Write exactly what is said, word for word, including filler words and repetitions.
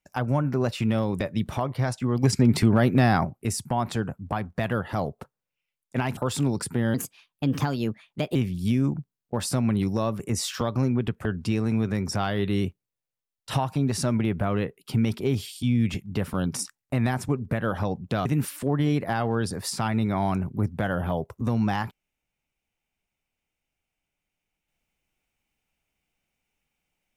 I wanted to let you know that the podcast you are listening to right now is sponsored by BetterHelp. And I have personal experience and tell you that if you or someone you love is struggling with depression, dealing with anxiety, talking to somebody about it can make a huge difference. And that's what BetterHelp does. Within forty-eight hours of signing on with BetterHelp, they'll match.